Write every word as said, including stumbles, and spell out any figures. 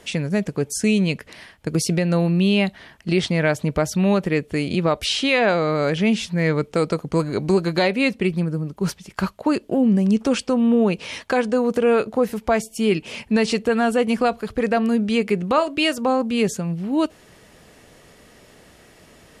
Мужчина, знаете, такой циник, такой себе на уме, лишний раз не посмотрит. И вообще женщины вот только благоговеют перед ним и думают: господи, какой умный, не то что мой. Каждое утро кофе в постель, значит, на задних лапках передо мной бегает. Балбес балбесом. Вот.